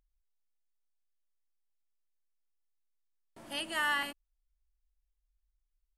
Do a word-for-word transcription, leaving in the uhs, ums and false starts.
Hey guys!